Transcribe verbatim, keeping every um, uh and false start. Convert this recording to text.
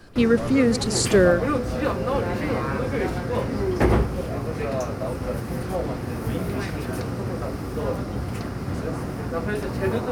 He refused to stir.